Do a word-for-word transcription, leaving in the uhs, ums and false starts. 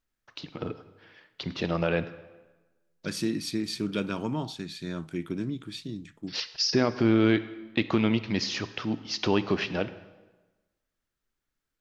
qui me, qui me tiennent en haleine. Bah, c'est c'est- c'est au-delà d'un roman, c'est c'est un peu économique aussi, du coup. C'est un peu économique, mais surtout historique au final.